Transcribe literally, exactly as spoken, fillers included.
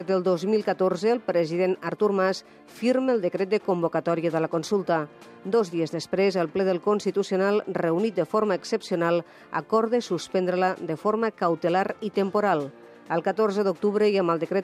Del dos mil catorze, el president Artur Mas firma el decret de convocatòria de la consulta. Dos dies després, el ple del Constitucional, reunit de forma excepcional, acorda suspendre-la de forma cautelar i temporal. El catorze d'octubre i amb el decret